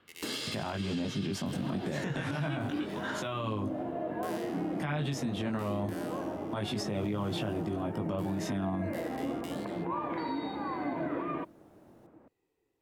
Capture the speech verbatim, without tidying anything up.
like an audio message or something like that. So kind of just in general, like she said, we always try to do like a bubbly sound.